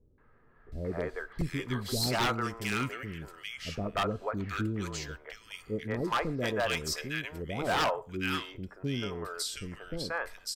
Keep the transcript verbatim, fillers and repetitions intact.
Hey, they're, hey, they're gathering, gathering information about, about what, you're doing. what you're doing. It, it might send that information without, without the consumer's consent. consent.